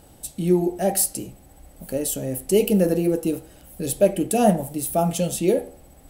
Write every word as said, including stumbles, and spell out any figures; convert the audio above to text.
u xt. Okay, so I have taken the derivative with respect to time of these functions here,